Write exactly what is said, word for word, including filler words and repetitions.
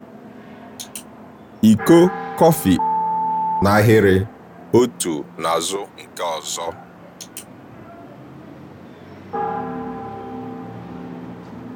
Iko kọfị n'ahịrị otu n'azụ nke ọzọ.